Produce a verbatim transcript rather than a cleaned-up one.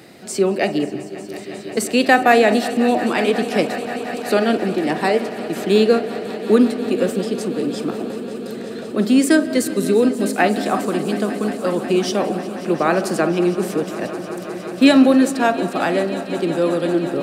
ergeben. Es geht dabei ja nicht nur um ein Etikett, sondern um den Erhalt, die Pflege und die öffentliche Zugänglichmachung. Und diese Diskussion muss eigentlich auch vor dem Hintergrund europäischer und globaler Zusammenhänge geführt werden. Hier im Bundestag und vor allem mit den Bürgerinnen und Bürgern.